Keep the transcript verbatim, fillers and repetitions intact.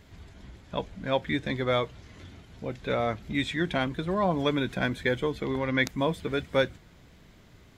help help you think about what uh, use your time, because we're all on a limited time schedule, so we want to make most of it. But